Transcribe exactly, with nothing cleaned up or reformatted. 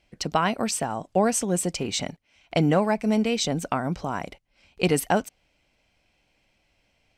to buy or sell or a solicitation, and no recommendations are implied. It is outside